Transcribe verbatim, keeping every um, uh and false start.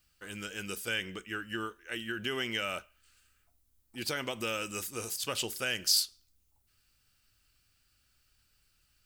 in the in the thing, but you're you're you're doing uh you're talking about the the, the special thanks.